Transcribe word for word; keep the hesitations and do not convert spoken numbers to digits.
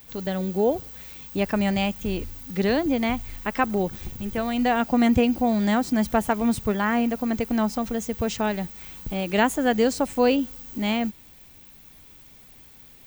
tudo era um Gol, e a caminhonete grande, né, acabou. Então, ainda comentei com o Nelson, nós passávamos por lá, ainda comentei com o Nelson, falei assim, poxa, olha, é, graças a Deus só foi, né,